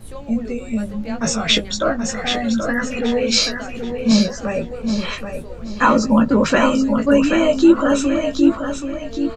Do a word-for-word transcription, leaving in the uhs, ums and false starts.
I saw a ship start. I saw a ship start. I made a wish. And it's like, and it's like, I was going through a phase. Like, yeah, keep hustling, keep hustling, keep.